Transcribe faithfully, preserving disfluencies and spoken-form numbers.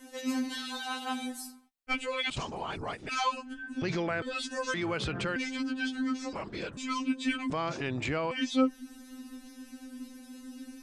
Join us on the line right now. Legal lab, U S Attorney, Columbia, Va and Joe.